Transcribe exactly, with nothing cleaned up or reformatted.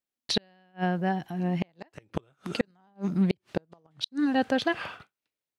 det hele. Tenk på det. Kunne vippe balansen, rett og slett.